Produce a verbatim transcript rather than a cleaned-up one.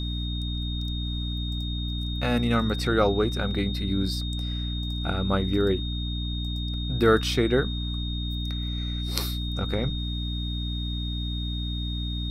And in our material weight, I'm going to use uh, my V-Ray dirt shader. Okay.